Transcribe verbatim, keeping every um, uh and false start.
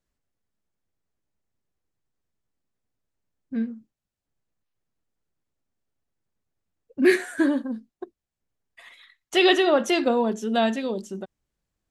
嗯，这个这个我这个我知道，这个我知道。